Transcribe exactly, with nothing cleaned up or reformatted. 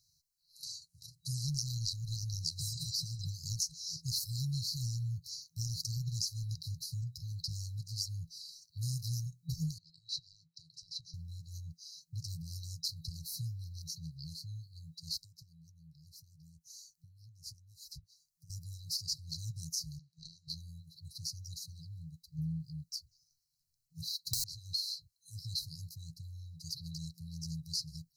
Ja, wenn Sie so diesen ganz fertig sein, Herr Arzt, ich freue mich, ähm, weil ich glaube, dass wir mit der Trump und äh, mit diesen Medien, Medien mittlerweile zum Teil viel mehr Menschen erreichen. Und ich denke, die Männer und Beifall, die, die machen das ja nicht, weil wir uns das nur selber erzählen, sondern ich möchte das Ansatz von anderen betonen. Und ich tue es auch aus Verantwortung, dass man sagt, wenn man so ein bisschen hat,